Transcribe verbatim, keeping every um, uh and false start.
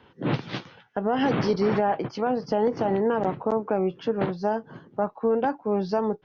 Abahagira ikibazo cyane cyane ni abakobwa bicuruza bakunda kuza mu tubari.